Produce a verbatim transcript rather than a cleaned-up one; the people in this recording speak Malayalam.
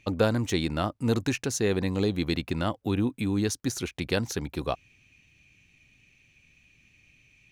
വാഗ്ദാനം ചെയ്യുന്ന നിർദ്ദിഷ്ട സേവനങ്ങളെ വിവരിക്കുന്ന ഒരു യുഎസ്പി സൃഷ്ടിക്കാൻ ശ്രമിക്കുക.